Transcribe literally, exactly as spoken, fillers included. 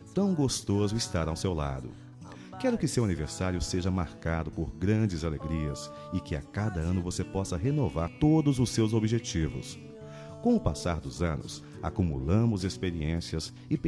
Tão gostoso estar ao seu lado. Quero que seu aniversário seja marcado por grandes alegrias e que a cada ano você possa renovar todos os seus objetivos. Com o passar dos anos, acumulamos experiências e